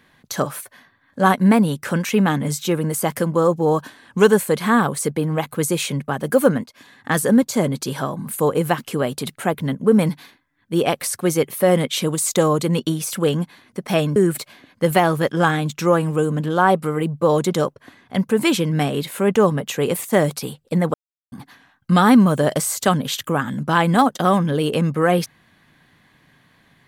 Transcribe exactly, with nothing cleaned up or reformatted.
Tough. Like many country manors during the Second World War, Rutherford House had been requisitioned by the government as a maternity home for evacuated pregnant women. The exquisite furniture was stored in the east wing, the paint moved, the velvet-lined drawing room and library boarded up, and provision made for a dormitory of thirty in the wing. My mother astonished Gran by not only embracing